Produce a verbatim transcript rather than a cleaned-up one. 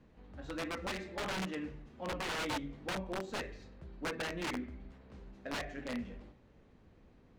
And so they replaced one engine on a B A E one forty-six with their new electric engine.